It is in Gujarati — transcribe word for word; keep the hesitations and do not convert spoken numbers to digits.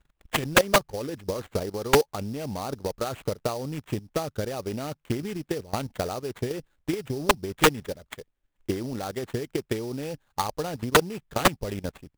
ચેન્નઈમાં કોલેજ બસ ડ્રાઈવરો અન્ય માર્ગ વપરાશકર્તાઓની ચિંતા કર્યા વિના કેવી રીતે વાહન ચલાવે છે તે જોવું બેચેનીજનક છે. એવું લાગે છે કે તેઓને આપણા જીવનની કાંઈ પડી નથી.